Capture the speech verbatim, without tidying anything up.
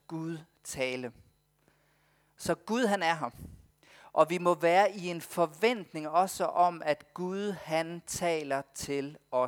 Gud tale. Så Gud han er her. Og vi må være i en forventning også om, at Gud han taler til os.